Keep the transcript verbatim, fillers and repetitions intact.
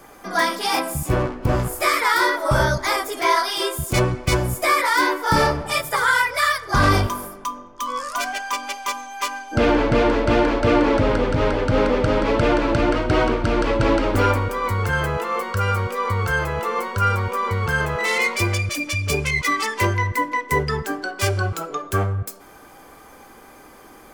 Blankets, instead of wool, empty bellies, instead of full, it's the hard knock life.